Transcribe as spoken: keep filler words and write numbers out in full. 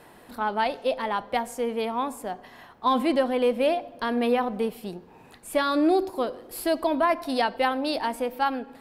travail et à la persévérance en vue de relever un meilleur défi. C'est en outre ce combat qui a permis à ces femmes